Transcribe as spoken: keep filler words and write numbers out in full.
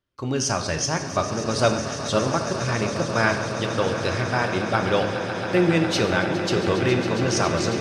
Có mưa rào rải rác và có nơi có dông, gió đông bắc cấp hai đến cấp ba, nhiệt độ từ hai mươi ba đến ba mươi độ. Tây Nguyên chiều nắng, chiều tối đêm có mưa rào và dông